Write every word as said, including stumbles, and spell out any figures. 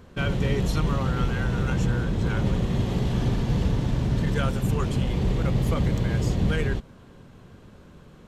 Have a date somewhere around there. I'm not sure exactly. twenty fourteen. What a fucking mess. Later.